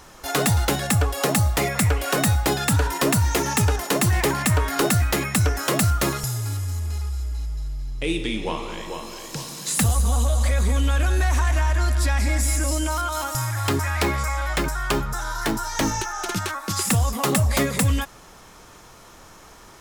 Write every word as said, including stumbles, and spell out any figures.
A B Y सब होके हुनर में हरारू चाहे सुना सब होके हुनर